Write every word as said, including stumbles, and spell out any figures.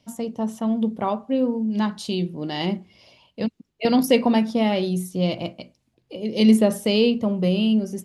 aceitação do próprio nativo, né? Eu, eu não sei como é que é aí, se é, é- é- eles aceitam bem os